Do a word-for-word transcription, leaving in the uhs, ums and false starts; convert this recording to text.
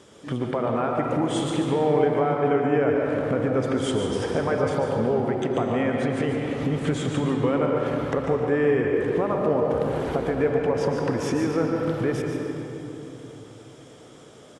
do Paraná tem cursos que vão levar a melhoria na vida das pessoas. É mais asfalto novo, equipamentos, enfim, infraestrutura urbana para poder, lá na ponta, atender a população que precisa desse